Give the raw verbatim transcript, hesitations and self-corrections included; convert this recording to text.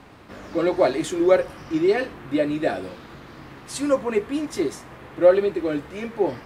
Con lo cual es un lugar ideal de anidado. Si uno pone pinches, probablemente con el tiempo